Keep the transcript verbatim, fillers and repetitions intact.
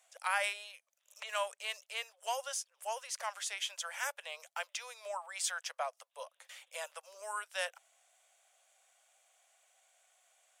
I, you know, in, in while this while these conversations are happening, I'm doing more research about the book, and the more that